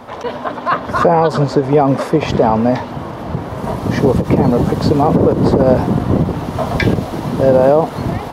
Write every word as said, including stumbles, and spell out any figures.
Thousands of young fish down there. Not sure if the camera picks them up, but uh, there they are.